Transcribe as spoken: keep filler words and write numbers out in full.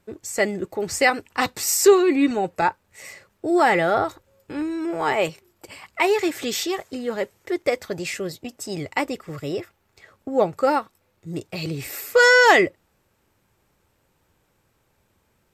ça ne me concerne absolument pas. Ou alors, ouais, à y réfléchir, il y aurait peut-être des choses utiles à découvrir. Ou encore, mais elle est folle!